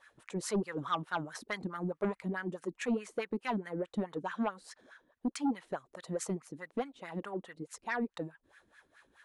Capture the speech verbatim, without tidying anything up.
After a singular half hour spent among the bracken under the trees, they began their return to the house, and Tina felt that her sense of adventure had altered its character.